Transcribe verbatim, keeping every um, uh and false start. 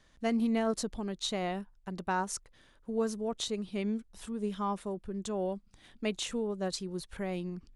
Then he knelt upon a chair, and Basque, who was watching him through the half-open door, made sure that he was praying.